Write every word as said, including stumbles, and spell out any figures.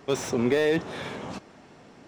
um Geld.